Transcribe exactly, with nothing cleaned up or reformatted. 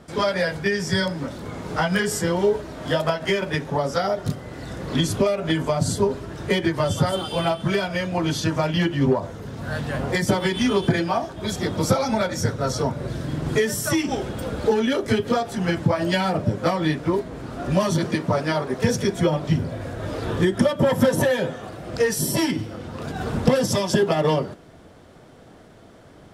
L'histoire de la deuxième année C O, il y a la guerre des croisades, l'histoire des vassaux et des vassals qu'on appelait en un mot le chevalier du roi. Et ça veut dire autrement, puisque tout ça là, mon dissertation. Et si, au lieu que toi tu me poignardes dans les dos, moi je te poignarde, qu'est-ce que tu en dis? Le grand professeur, et si, tu as changé parole,